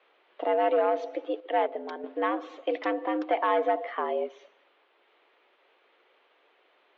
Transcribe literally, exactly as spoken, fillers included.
Tra i vari ospiti Redman, Nas e il cantante Isaac Hayes.